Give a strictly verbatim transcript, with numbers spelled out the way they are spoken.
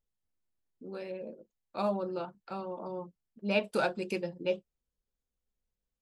و اه والله اه اه لعبته قبل كده، لعبت.